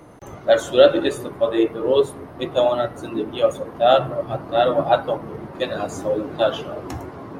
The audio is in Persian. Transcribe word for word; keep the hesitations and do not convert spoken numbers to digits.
در صورت استفاده درست میتواند زندگی آسانتر، راحتتر و حتی ممکن است سالمتر شود.